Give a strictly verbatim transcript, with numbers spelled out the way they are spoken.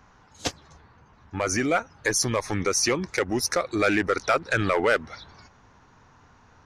Mozilla es una fundación que busca la libertad en la web.